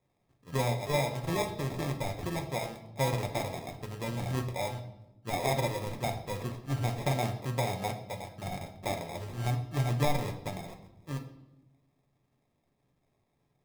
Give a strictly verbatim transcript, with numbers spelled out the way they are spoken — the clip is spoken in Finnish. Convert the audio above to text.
Ja, ja se johtuu siitä, että silloin kun on koirilla tarvallisesti, niin jolla nyt on, ja laboratoriossa lähtee sitten ihan saman sitoumattomat määrät tarvallisesti, ihan, ihan järjestämään.